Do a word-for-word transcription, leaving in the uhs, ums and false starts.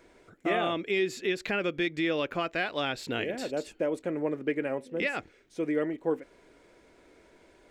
Yeah. Um, is is kind of a big deal. I caught that last night. Yeah, that's that was kind of one of the big announcements. Yeah. So the Army Corps of